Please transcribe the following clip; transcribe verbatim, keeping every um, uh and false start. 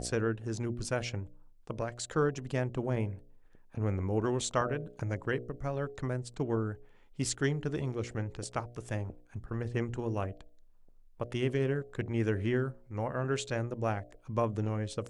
considered his new possession, the black's courage began to wane, and when the motor was started and the great propeller commenced to whir, he screamed to the Englishman to stop the thing and permit him to alight. But the aviator could neither hear nor understand the black above the noise of